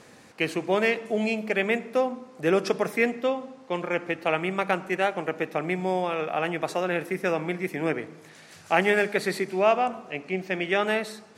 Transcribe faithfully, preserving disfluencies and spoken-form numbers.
que supone un incremento del ocho por ciento con respecto a la misma cantidad, con respecto al mismo al, al año pasado, el ejercicio dos mil diecinueve, año en el que se situaba en quince millones